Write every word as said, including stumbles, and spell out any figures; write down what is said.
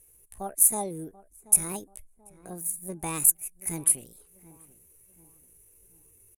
Port Salut, type of the Basque Country.